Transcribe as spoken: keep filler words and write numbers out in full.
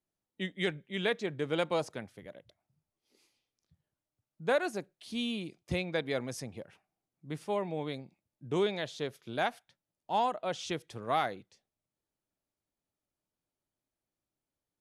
you, you, you let your developers configure it. There is a key thing that we are missing here. Before moving, doing a shift left or a shift right,